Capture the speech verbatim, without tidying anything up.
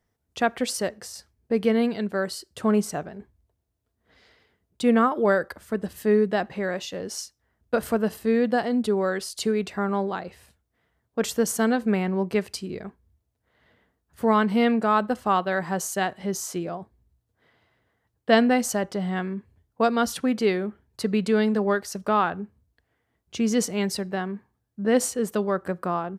Chapter six, beginning in verse twenty-seven. Do not work for the food that perishes, but for the food that endures to eternal life, which the Son of Man will give to you. For on him God the Father has set his seal. Then they said to him, What must we do to be doing the works of God? Jesus answered them, This is the work of God,